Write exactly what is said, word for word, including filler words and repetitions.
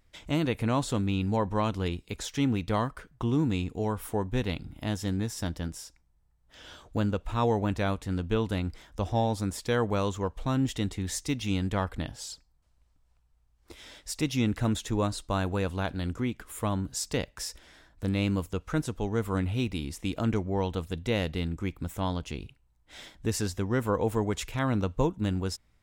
And it can also mean, more broadly, extremely dark, gloomy, or forbidding, as in this sentence. When the power went out in the building, the halls and stairwells were plunged into Stygian darkness. Stygian comes to us by way of Latin and Greek from Styx, the name of the principal river in Hades, the underworld of the dead in Greek mythology. This is the river over which Charon the boatman was